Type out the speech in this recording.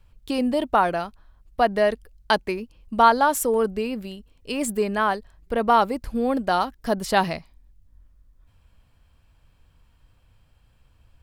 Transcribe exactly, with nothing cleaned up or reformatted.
ਕੇਂਦਰਪਾੜਾ, ਭਦਰਕ ਅਤੇ ਬਾਲਾਸੋਰ ਦੇ ਵੀ ਇਸ ਦੇ ਨਾਲ ਪ੍ਰਭਾਵਿਤ ਹੋਣ ਦਾ ਖਦਸ਼ਾ ਹੈ।